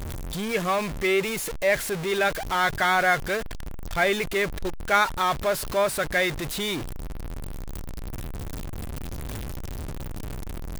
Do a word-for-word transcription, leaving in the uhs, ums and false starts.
की हम Paris x दिलक आकारक फइलके फुक्का आपस कऽ सकैत छी?